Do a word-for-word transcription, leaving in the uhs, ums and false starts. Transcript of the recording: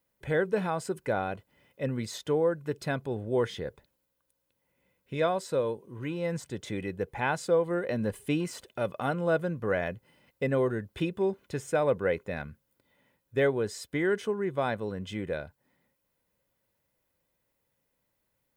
repaired the house of God, and restored the temple worship. He also reinstituted the Passover and the Feast of Unleavened Bread and ordered people to celebrate them. There was spiritual revival in Judah.